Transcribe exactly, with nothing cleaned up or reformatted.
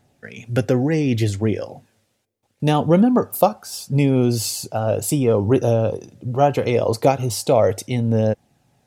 but the rage is real. Now, remember, Fox News uh, C E O uh, Roger Ailes got his start in the